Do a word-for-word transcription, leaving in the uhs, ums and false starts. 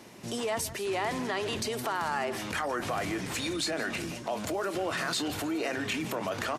E S P N ninety-two point five. Powered by Infuse Energy. Affordable, hassle-free energy from a company.